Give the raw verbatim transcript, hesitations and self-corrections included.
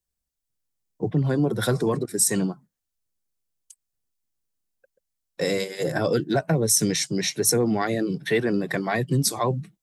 اوبنهايمر دخلته برضه في السينما. أه هقول لا، بس مش مش لسبب معين غير ان كان معايا اتنين صحاب